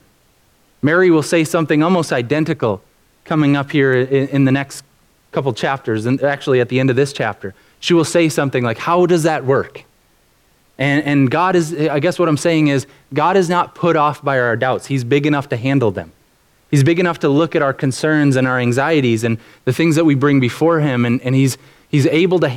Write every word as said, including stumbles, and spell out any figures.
Mary will say something almost identical coming up here in, in the next couple chapters, and actually at the end of this chapter. She will say something like, how does that work? And, and God is, I guess what I'm saying is, God is not put off by our doubts. He's big enough to handle them. He's big enough to look at our concerns and our anxieties and the things that we bring before him, and, and he's, he's able to